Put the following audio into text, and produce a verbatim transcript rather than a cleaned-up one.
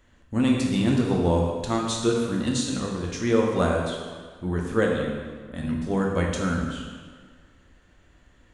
Running to the end of the wall, Tom stood for an instant over the trio of lads who were threatening and implored by turns.